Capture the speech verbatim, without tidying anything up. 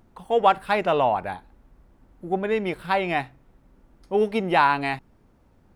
เขาก็วัดไข้ตลอดอ่ะกูก็ไม่ได้มีไข้ไงกูกินยาไง